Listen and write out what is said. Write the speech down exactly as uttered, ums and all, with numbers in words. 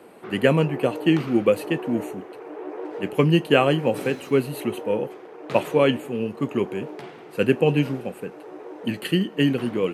Des gamins du quartier jouent au basket ou au foot. Les premiers qui arrivent, en fait, choisissent le sport. Parfois, ils font que cloper. Ça dépend des jours, en fait. Ils crient et ils rigolent.